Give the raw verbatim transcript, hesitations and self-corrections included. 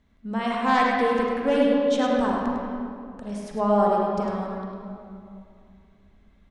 My heart gave a great jump up, but I swallowed it down.